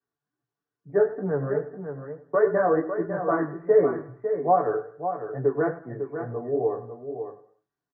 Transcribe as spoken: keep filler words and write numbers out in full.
Just a memory. Just a memory. Right now, we right can find shade, shade, water, water, and the refuge from the war. The war.